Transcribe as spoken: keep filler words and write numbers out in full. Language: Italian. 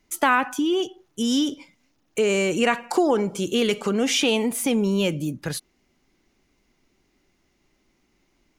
stati i, eh, i racconti e le conoscenze mie di persone